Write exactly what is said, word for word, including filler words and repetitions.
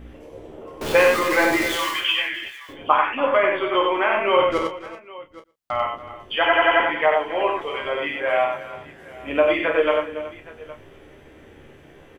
Sei un grandissimo vicino, ma io penso che un anno ha già cambiato molto nella vita, nella vita della